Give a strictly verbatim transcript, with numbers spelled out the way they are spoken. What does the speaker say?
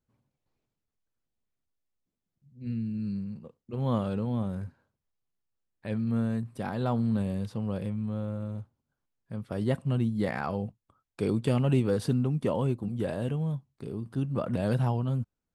Ừm, đúng rồi, đúng rồi. Em ờ, chải lông nè, xong rồi em ờ, em phải dắt nó đi dạo, kiểu cho nó đi vệ sinh đúng chỗ thì cũng dễ đúng không, kiểu cứ vợ để cái thau nó